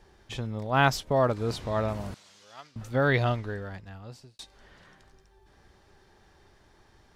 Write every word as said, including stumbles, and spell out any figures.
In the last part of this part, I don't remember. I'm very hungry right now. This is